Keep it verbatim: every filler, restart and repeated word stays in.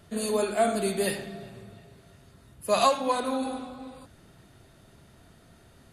والأمر به. فأول